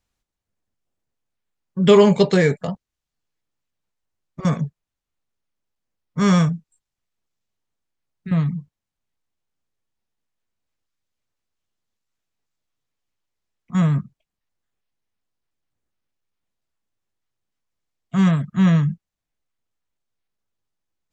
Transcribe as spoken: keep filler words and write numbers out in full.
泥んこというか。うん、うん、うん、うん、うん、うん。